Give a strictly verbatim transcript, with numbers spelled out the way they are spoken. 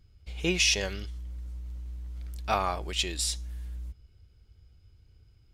Haitian, uh, which is